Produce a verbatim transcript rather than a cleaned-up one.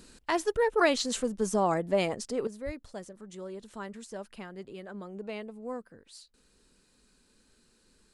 As the preparations for the bazaar advanced, it was very pleasant for Julia to find herself counted in among the band of workers.